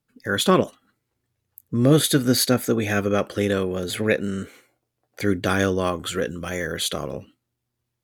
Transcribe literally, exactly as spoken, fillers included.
Aristotle. Most of the stuff that we have about Plato was written through dialogues written by Aristotle.